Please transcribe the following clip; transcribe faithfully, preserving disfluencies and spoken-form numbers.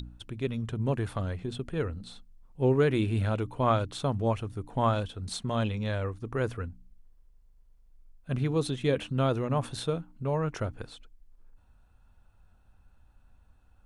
was beginning to modify his appearance. Already he had acquired somewhat of the quiet and smiling air of the brethren, and he was as yet neither an officer nor a Trappist.